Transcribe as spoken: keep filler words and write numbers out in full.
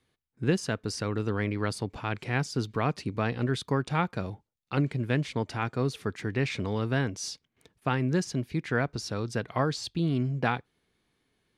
This episode of the Randy Russell Podcast is brought to you by Underscore Taco, unconventional tacos for traditional events. Find this and future episodes at r speen dot com.